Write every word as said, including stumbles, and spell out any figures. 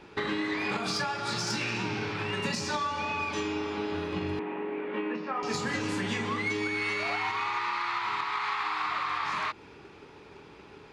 I'm shocked to see that this song, this song is really for you.